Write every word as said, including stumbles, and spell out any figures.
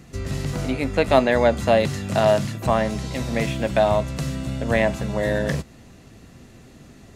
You can click on their website uh, to find information about the ramps and where